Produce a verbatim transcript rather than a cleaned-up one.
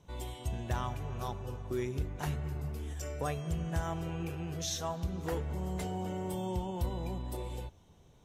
Đào ngọc quê anh quanh năm sóng vỗ.